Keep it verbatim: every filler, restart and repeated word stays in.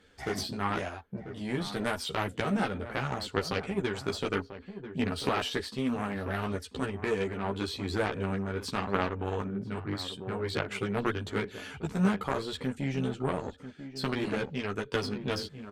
that's not yeah. used, and that's I've done that in the past where it's like, hey, there's this other, you know, slash sixteen lying around that's plenty big, and I'll just use that knowing that it's not routable and nobody's nobody's actually numbered into it. But then that causes confusion as well. Somebody that, you know, that doesn't,